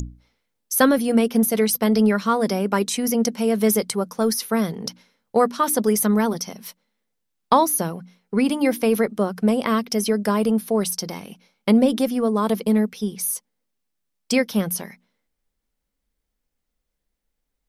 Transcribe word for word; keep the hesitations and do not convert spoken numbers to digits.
Some of you may consider spending your holiday by choosing to pay a visit to a close friend, or possibly some relative. Also, reading your favorite book may act as your guiding force today and may give you a lot of inner peace. Dear Cancer,